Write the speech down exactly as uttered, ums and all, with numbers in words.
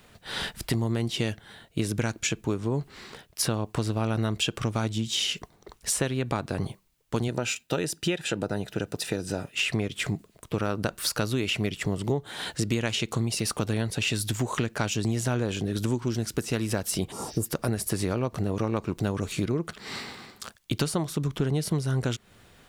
W tym momencie jest brak przepływu, co pozwala nam przeprowadzić serię badań, ponieważ to jest pierwsze badanie, które potwierdza śmierć, która wskazuje śmierć mózgu. Zbiera się komisja składająca się z dwóch lekarzy niezależnych, z dwóch różnych specjalizacji. Jest to anestezjolog, neurolog lub neurochirurg. I to są osoby, które nie są zaangażowane